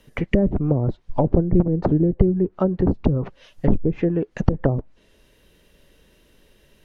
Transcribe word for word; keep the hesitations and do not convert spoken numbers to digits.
Detached mass often remains relatively undisturbed, especially at the top.